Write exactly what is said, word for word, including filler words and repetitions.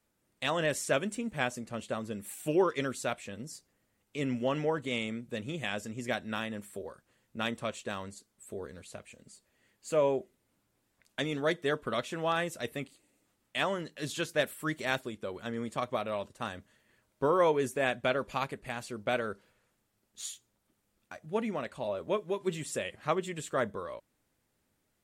Allen has seventeen passing touchdowns and four interceptions in one more game than he has, and he's got nine and four. Nine touchdowns, four interceptions. So, I mean, right there, production-wise, I think Allen is just that freak athlete, though. I mean, we talk about it all the time. Burrow is that better pocket passer, better... What do you want to call it? What What would you say? How would you describe Burrow?